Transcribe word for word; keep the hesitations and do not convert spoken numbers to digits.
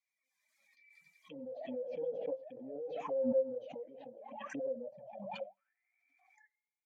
Investigaciones posteriores fueron dando su origen definitivo en este centro.